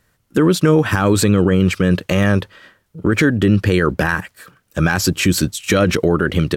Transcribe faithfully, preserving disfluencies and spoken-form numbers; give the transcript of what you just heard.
There was no housing arrangement, and Richard didn't pay her back. A Massachusetts judge ordered him to